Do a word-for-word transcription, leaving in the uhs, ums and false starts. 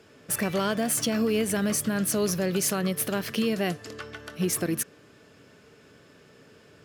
Vláda sťahuje zamestnancov z veľvyslanectva v Kyjeve. Historické